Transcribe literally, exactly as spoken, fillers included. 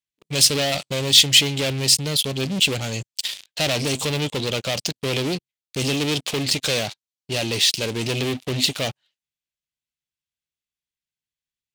Mesela Mehmet Şimşek'in gelmesinden sonra dedim ki ben hani herhalde ekonomik olarak artık böyle bir belirli bir politikaya yerleştiler. Belirli bir politika